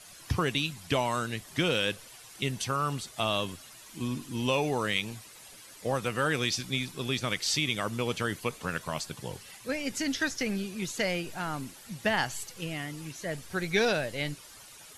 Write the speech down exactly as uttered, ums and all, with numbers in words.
pretty darn good in terms of l- lowering, or at the very least, at least not exceeding, our military footprint across the globe. Well, it's interesting you, you say um, best, and you said pretty good. And